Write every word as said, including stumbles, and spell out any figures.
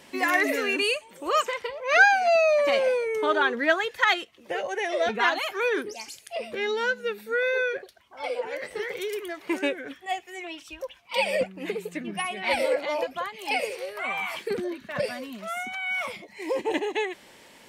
You are, sweetie. Okay, hold on really tight. That, oh, they love you got that it? fruit. Yes. They love the fruit. They're eating the fruit. Nice to meet you. Nice to meet you. Guys and, and the bunnies too. Like that bunnies.